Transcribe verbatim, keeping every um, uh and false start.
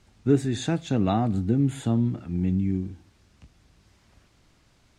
This is such a large dim sum menu.